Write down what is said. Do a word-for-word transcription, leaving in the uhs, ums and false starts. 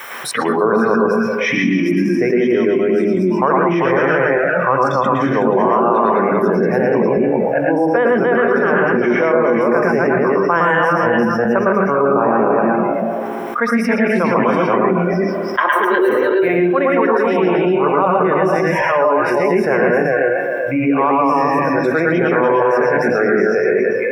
Mister Burns, she stated you hardly share constitutional laws intensely and will spend her time to show discussing his plans and some of her life. Christy, thank you so much. Absolutely. In twenty fourteen, Republicans held the state senate, the office of the Attorney General and Secretary of State.